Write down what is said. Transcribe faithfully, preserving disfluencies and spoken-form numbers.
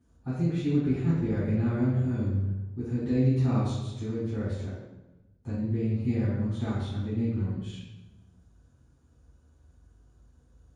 I think she would be happier in our own home, with her daily tasks to interest her, than in being here amongst us and in ignorance.